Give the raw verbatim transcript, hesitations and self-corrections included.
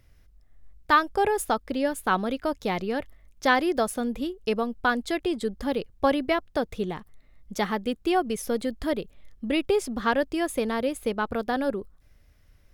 ତାଙ୍କର ସକ୍ରିୟ ସାମରିକ କ୍ୟାରିୟର ଚାରି ଦଶନ୍ଧି ଏବଂ ପାଞ୍ଚଟି ଯୁଦ୍ଧରେ ପରିବ୍ୟାପ୍ତ ଥିଲା, ଯାହା ଦ୍ୱିତୀୟ ବିଶ୍ୱଯୁଦ୍ଧରେ ବ୍ରିଟିଶ୍ ଭାରତୀୟ ସେନାରେ ସେବା ପ୍ରଦାନରୁ